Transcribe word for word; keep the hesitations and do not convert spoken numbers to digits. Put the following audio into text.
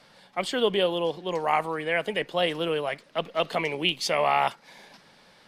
I'm sure there'll be a little little rivalry there. I think they play literally like up, upcoming week. So uh,